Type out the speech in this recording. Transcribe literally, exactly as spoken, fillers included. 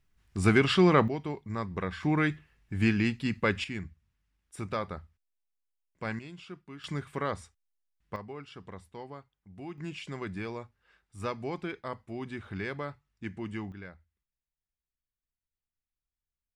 завершил работу над брошюрой «Великий почин». Цитата. «Поменьше пышных фраз, побольше простого, будничного дела, заботы о пуде хлеба и пуде угля.